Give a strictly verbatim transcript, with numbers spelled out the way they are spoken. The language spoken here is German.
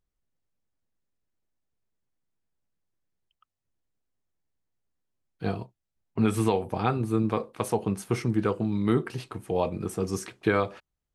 Ja. Und es ist auch Wahnsinn, wa- was auch inzwischen wiederum möglich geworden ist. Also es gibt ja